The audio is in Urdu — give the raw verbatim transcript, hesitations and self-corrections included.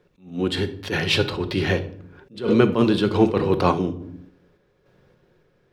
مجھے دہشت ہوتی ہے جب میں بند جگہوں پر ہوتا ہوں۔